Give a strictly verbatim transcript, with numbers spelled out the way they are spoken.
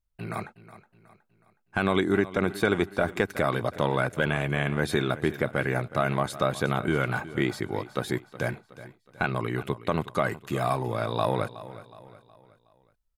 Hän oli yrittänyt selvittää, ketkä olivat olleet veneineen vesillä pitkäperjantain vastaisena yönä viisi vuotta sitten. Hän oli jututtanut kaikkia alueella olet.